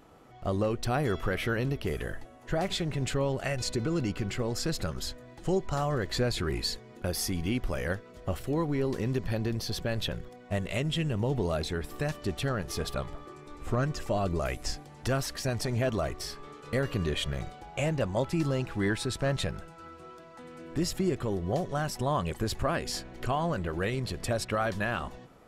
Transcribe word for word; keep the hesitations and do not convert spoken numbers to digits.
a low tire pressure indicator, traction control and stability control systems, full power accessories, a C D player, a four-wheel independent suspension, an engine immobilizer theft deterrent system, front fog lights, dusk sensing headlights, air conditioning, and a multi-link rear suspension. This vehicle won't last long at this price. Call and arrange a test drive now.